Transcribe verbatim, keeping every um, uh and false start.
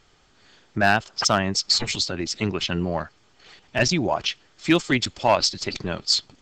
Math, science, social studies, English, and more. As you watch, feel free to pause to take notes.